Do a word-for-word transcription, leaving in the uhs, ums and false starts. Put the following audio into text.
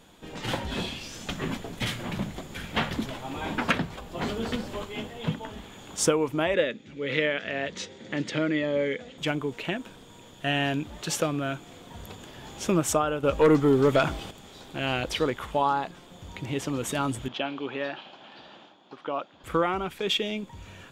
So we've made it. We're here at Antonio Jungle Camp, and just on the just on the side of the Urubu River. Uh, it's really quiet. You can hear some of the sounds of the jungle here. We've got piranha fishing.